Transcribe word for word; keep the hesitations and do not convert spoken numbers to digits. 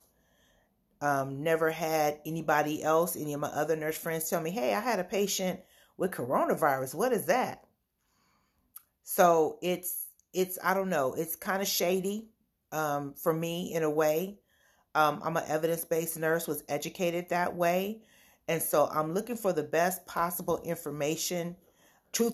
Um, never had anybody else, any of my other nurse friends tell me, hey, I had a patient with coronavirus. What is that? So it's, it's, I don't know, it's kind of shady um, for me in a way. Um, I'm an evidence-based nurse, was educated that way. And so I'm looking for the best possible information, truth